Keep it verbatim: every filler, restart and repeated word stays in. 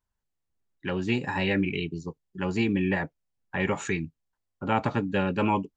لو زهق هيعمل ايه بالظبط؟ لو زهق من اللعب هيروح فين؟ فده اعتقد ده, ده موضوع